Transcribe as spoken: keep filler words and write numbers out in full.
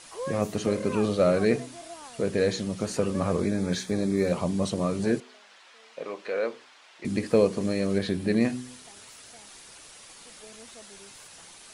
يحطوا شوية الرز عليه، شوية العيش المكسر المحروقين الناشفين اللي بيحمصوا مع الزيت. حلو الكلام. يديك طبق طومية مجاش الدنيا.